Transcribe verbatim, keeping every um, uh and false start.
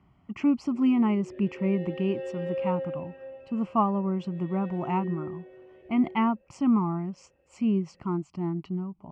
The troops of Leonidas betrayed the gates of the capital to the followers of the rebel admiral, and Apsimarus seized Constantinople.